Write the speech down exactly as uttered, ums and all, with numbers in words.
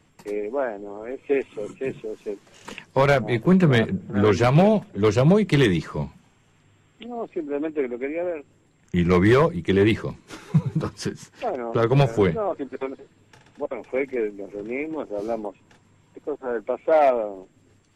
Eh, bueno, es eso, es eso. Es eso. Ahora, no, eh, cuéntame, no, ¿lo llamó lo llamó y qué le dijo? No, simplemente que lo quería ver. ¿Y lo vio y qué le dijo? Entonces, bueno, claro, ¿cómo fue? No, simplemente, bueno, fue que nos reunimos, hablamos de cosas del pasado,